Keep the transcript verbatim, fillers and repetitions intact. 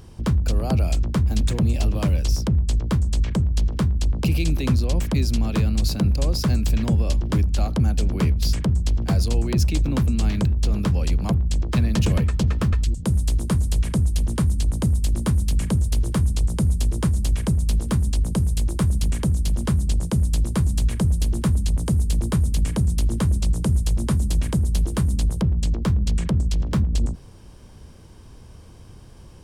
Carrara and Tony Alvarez. Kicking things off is Mariano Santos and Finova with Dark Matter Waves. As always, keep an open mind, turn the volume up, and enjoy.